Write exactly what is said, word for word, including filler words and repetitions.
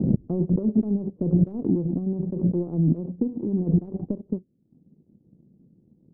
Els dos van acceptar i es van efectuar amb èxit un atac per sorpresa.